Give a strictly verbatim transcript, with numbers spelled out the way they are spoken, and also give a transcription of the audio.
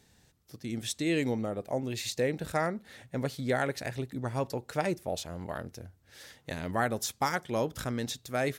tot die investering om naar dat andere systeem te gaan en wat je jaarlijks eigenlijk überhaupt al kwijt was aan warmte. Ja, en waar dat spaak loopt, gaan mensen twijfelen